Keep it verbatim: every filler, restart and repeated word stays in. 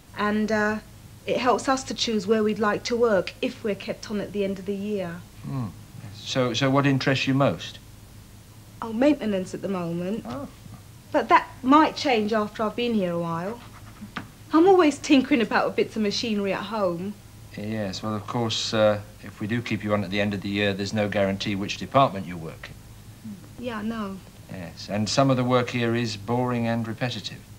And uh, it helps us to choose where we'd like to work if we're kept on at the end of the year. Mm. So, so what interests you most? Oh, maintenance at the moment. Oh. But that might change after I've been here a while. I'm always tinkering about with bits of machinery at home. Yes, well, of course, uh, if we do keep you on at the end of the year, there's no guarantee which department you work in. Yeah, no. Yes, and some of the work here is boring and repetitive.